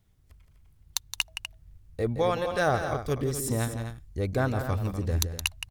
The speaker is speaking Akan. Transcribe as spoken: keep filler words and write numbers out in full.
Ebo ne da a ɔtɔ do esia yɛ Ghana fahodzi da.